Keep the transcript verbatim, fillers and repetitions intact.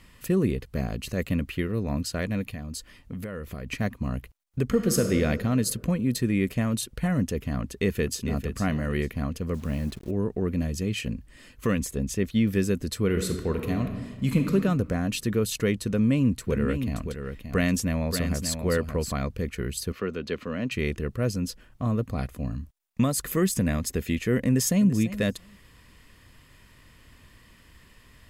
affiliate badge that can appear alongside an account's verified checkmark. The purpose of the icon is to point you to the account's parent account if it's not if the it's primary not. account of a brand or organization. For instance, if you visit the Twitter support account, you can click on the badge to go straight to the main Twitter, the main account. Twitter account. Brands now also Brands have now square also profile have... pictures to further differentiate their presence on the platform. Musk first announced the feature in the same in the week same that